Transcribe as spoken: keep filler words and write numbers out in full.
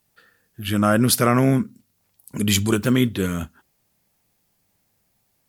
Takže na jednu stranu, když budete mít